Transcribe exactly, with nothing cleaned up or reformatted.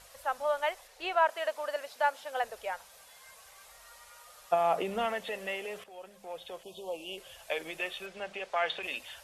സംഭവങ്ങൾ. ഈ വാർത്തയുടെ കൂടുതൽ വിശദാംശങ്ങൾ എന്തൊക്കെയാണ്? ഇന്നാണ് ചെന്നൈയിലെ ഫോറിൻ പോസ്റ്റ് ഓഫീസ് വഴി വിദേശത്ത് നിന്നെത്തിയ പാഴ്സലിൽ